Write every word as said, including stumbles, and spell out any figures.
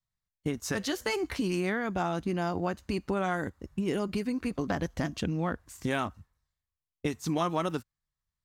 It's a- but just being clear about, you know, what people are, you know, giving people that attention works. Yeah. It's one, one of the